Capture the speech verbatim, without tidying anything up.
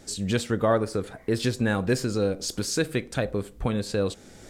just regardless of, it's just now, this is a specific type of point of sales.